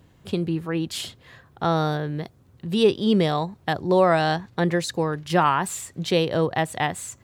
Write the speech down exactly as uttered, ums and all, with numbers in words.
can be reached um, via email at Laura underscore Joss, J O S S,